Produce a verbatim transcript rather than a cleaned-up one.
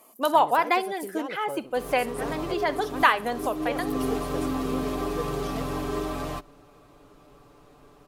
มาบอกว่าได้เงินคืน ห้าสิบเปอร์เซ็นต์ ทั้งที่ดิฉันเพิ่งจ่ายเงินสดไปตั้ง